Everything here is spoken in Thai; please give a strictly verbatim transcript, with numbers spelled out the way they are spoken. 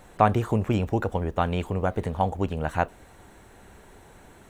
ตอนที่คุณผู้หญิงพูดกับผมอยู่ตอนนี้คุณแวะไปถึงห้องคุณผู้หญิงแล้วครับ